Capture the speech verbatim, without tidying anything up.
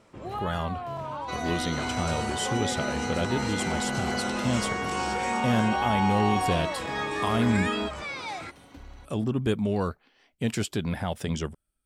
ground of losing a child is suicide, but I did lose my spouse to cancer. And I know that I'm a little bit more interested in how things are